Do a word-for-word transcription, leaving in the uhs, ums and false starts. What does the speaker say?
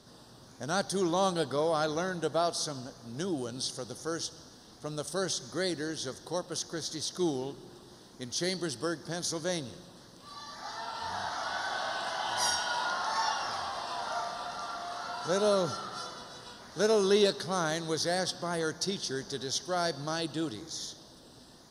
And not too long ago, I learned about some new ones for the first, from the first graders of Corpus Christi School in Chambersburg, Pennsylvania. Little, little Leah Klein was asked by her teacher to describe my duties.